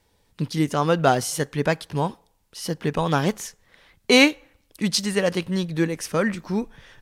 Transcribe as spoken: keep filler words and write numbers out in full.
Donc il était en mode, bah si ça te plaît pas, quitte-moi. Si ça te plaît pas, on arrête. Et utiliser la technique de l'exfol, du coup,